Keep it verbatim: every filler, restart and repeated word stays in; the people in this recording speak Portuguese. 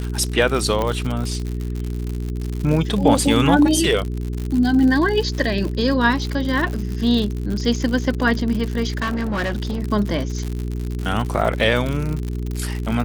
as piadas ótimas. Muito bom, assim, eu não conhecia. O nome não é estranho. Eu acho que eu já vi. Não sei se você pode me refrescar a memória do que acontece. Não, claro. É um... É uma